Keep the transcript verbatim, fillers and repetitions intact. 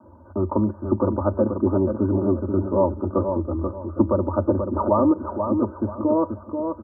komiksy superbohaterskie, że niektórzy mówią, że to jest o, po prostu, po prostu superbohaterski chłam i to wszystko